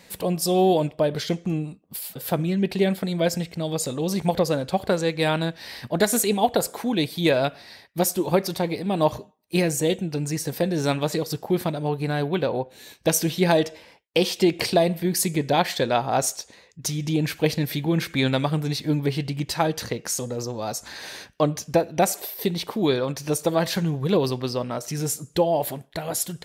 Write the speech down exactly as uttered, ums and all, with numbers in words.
und so und bei bestimmten Familienmitgliedern von ihm weiß ich nicht genau, was da los ist. Ich mochte auch seine Tochter sehr gerne. Und das ist eben auch das Coole hier, was du heutzutage immer noch eher selten dann siehst in Fantasy-Sachen, was ich auch so cool fand am Original Willow, dass du hier halt echte, kleinwüchsige Darsteller hast, die die entsprechenden Figuren spielen. Da machen sie nicht irgendwelche Digitaltricks oder sowas. Und da, das finde ich cool. Und das, da war halt schon in Willow so besonders. Dieses Dorf und da hast du